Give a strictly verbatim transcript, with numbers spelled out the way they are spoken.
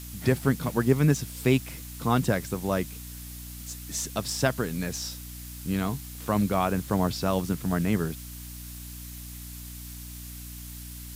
different. Con- we're given this fake context of like s- of separateness, you know, from God and from ourselves and from our neighbors.